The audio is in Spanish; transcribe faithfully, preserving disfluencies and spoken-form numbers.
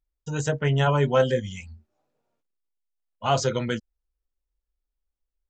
se desempeñaba igual de bien. Wow, se convirtió